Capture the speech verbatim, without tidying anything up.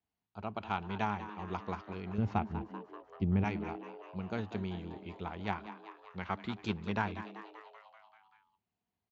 รับประทานไม่ได้ เอาหลัก ๆ เลยเนื้อสัตว์น่ะกินไม่ได้อยู่แล้ว มันก็จะมีอยู่อีกหลายอย่างนะครับที่กินไม่ได้